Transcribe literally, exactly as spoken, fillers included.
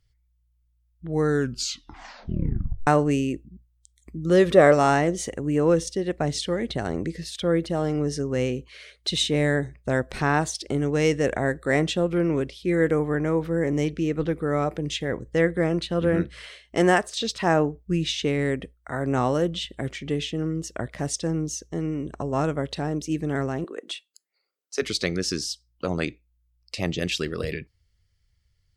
words. How we lived our lives, we always did it by storytelling, because storytelling was a way to share our past in a way that our grandchildren would hear it over and over, and they'd be able to grow up and share it with their grandchildren. Mm-hmm. And that's just how we shared our knowledge, our traditions, our customs, and a lot of our times, even our language. It's interesting. This is only tangentially related.